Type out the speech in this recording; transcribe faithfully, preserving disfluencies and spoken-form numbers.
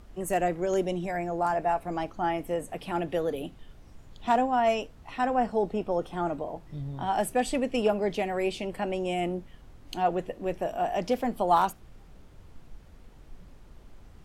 things that I've really been hearing a lot about from my clients is accountability. How do I how do I hold people accountable, mm-hmm. uh, especially with the younger generation coming in uh, with with a, a different philosophy?